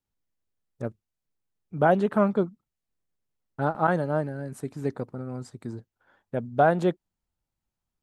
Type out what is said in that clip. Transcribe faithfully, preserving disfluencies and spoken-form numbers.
Ya bence kanka, ha, aynen aynen aynen sekizde kapanan on sekizi. Ya bence